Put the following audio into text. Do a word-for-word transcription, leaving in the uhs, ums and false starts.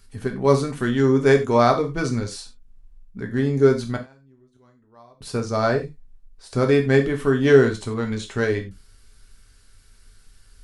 If it wasn't for you, they'd go out of business. The green goods man you was going to rob, says I, studied maybe for years to learn his trade.